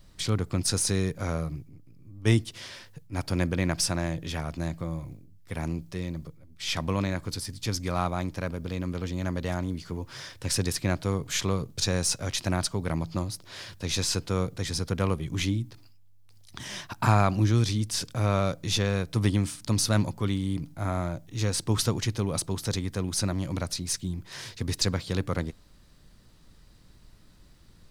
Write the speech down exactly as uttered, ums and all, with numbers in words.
šlo dokonce si, uh, byť na to nebyly napsané žádné jako granty nebo šablony, jako co se týče vzdělávání, které by byly jenom vyloženě na mediální výchovu, tak se vždycky na to šlo přes čtenářskou gramotnost, takže se to, takže se to dalo využít. A můžu říct, uh, že to vidím v tom svém okolí, uh, že spousta učitelů a spousta ředitelů se na mě obrací s tím, že by třeba chtěli poradit.